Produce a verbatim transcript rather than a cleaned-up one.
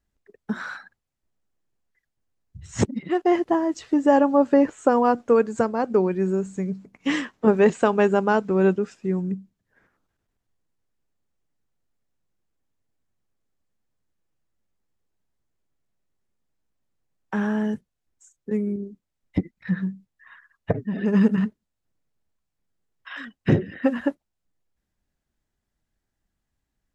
Sim, é verdade. Fizeram uma versão atores amadores, assim. Uma versão mais amadora do filme. Ah, sim.